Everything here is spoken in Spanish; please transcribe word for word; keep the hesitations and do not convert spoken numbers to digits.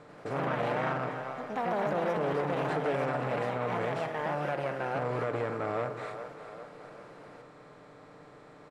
de esa manera todos los monstruos de la serie no durarían nada. No durarían nada.